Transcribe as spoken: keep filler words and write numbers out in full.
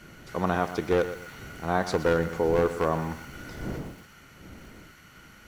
I'm going to have to get an axle bearing puller from